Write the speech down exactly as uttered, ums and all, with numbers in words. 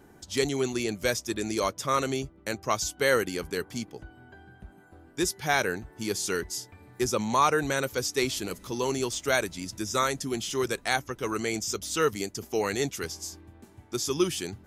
genuinely invested in the autonomy and prosperity of their people. This pattern, he asserts, is a modern manifestation of colonial strategies designed to ensure that Africa remains subservient to foreign interests. The solution,